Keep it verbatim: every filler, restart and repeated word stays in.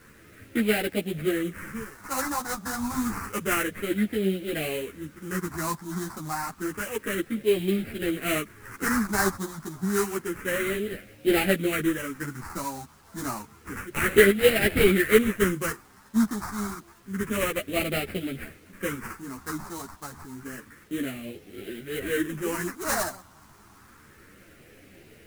We've had a couple drinks. So, you know, there's been loose about it. So you can, you know, you can make a joke and hear some laughter. It's like, okay, people are loosening up. It is nice when you can hear what they're saying. You know, I had no idea that it was going to be so, you know, I can't, yeah, I can't hear anything, but you can see, you can tell a lot about someone's face, you know, facial expressions that, you know, they're, they're enjoying it. Yeah.